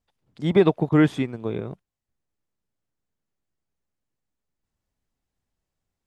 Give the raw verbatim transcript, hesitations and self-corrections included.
입에 넣고 그럴 수 있는 거예요.